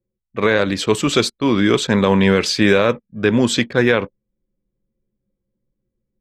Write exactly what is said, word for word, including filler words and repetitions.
Realizó sus estudios en la Universidad de Música y Artes.